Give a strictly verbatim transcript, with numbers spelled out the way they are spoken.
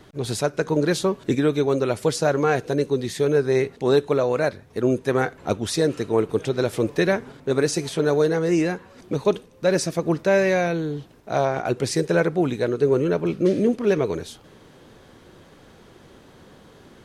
No se salta al Congreso y creo que cuando las Fuerzas Armadas están en condiciones de poder colaborar en un tema acuciante como el control de la frontera, me parece que es una buena medida. Mejor dar esas facultades al, a, al presidente de la República. No tengo ni, una, ni un problema con eso.